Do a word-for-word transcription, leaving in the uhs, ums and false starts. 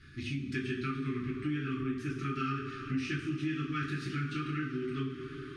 dici intercettato soprattutto io della polizia stradale, riuscì a fuggire dopo essersi lanciato nel vuoto.